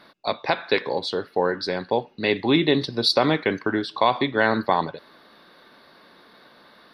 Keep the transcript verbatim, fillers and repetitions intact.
A peptic ulcer, for example, may bleed into the stomach and produce coffee ground vomiting.